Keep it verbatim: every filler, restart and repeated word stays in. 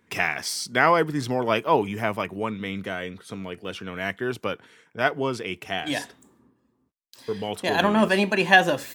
casts. Now everything's more like, oh, you have like one main guy and some like lesser known actors, but that was a cast. Yeah. For multiple yeah, I don't movies. know if anybody has a